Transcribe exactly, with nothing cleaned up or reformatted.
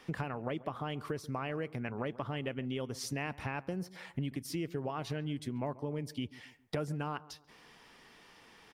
kind of right behind Chris Myrick and then right behind Evan Neal. The snap happens, and you could see if you're watching on YouTube, Mark Lewinsky does not